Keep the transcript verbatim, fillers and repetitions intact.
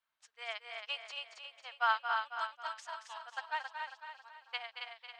で、現地に行けば、本当にたくさんの温かい人がいて、